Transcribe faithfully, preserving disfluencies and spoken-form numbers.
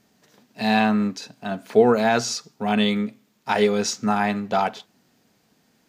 and uh, four S running i O S nine point